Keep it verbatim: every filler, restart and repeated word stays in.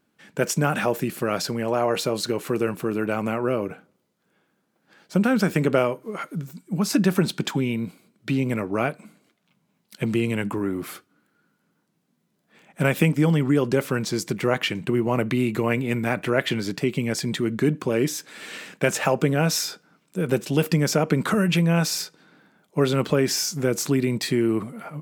That's not healthy for us, and we allow ourselves to go further and further down that road. Sometimes I think about what's the difference between being in a rut and being in a groove. And I think the only real difference is the direction. Do we want to be going in that direction? Is it taking us into a good place that's helping us, that's lifting us up, encouraging us? Or is it a place that's leading to